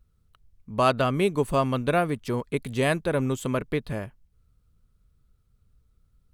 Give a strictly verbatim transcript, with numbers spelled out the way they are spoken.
ਬਾਦਾਮੀ ਗੁਫਾ ਮੰਦਰਾਂ ਵਿੱਚੋਂ ਇੱਕ ਜੈਨ ਧਰਮ ਨੂੰ ਸਮਰਪਿਤ ਹੈ।